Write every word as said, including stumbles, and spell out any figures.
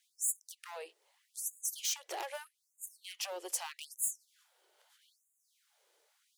Sneaky boy. Since you shoot the arrow, you draw the target.